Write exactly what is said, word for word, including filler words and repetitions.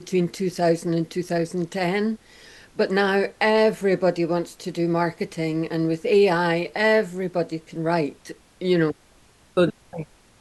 between two thousand and two thousand ten. But now everybody wants to do marketing, and with A I, everybody can write, you know.